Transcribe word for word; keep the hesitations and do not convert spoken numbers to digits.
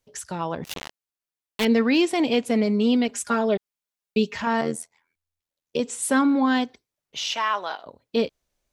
scholarship. And the reason it's an anemic scholarship because it's somewhat shallow. It